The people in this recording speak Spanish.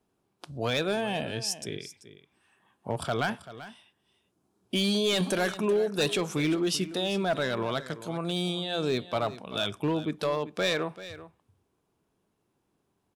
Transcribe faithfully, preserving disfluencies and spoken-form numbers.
pueda, este, este ojalá. ojalá. Y entré al club, de hecho fui y lo visité y me regaló la calcomanía de para el club y todo, pero